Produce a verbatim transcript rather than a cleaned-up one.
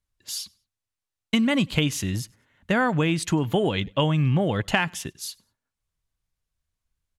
In many cases, there are ways to avoid owing more taxes.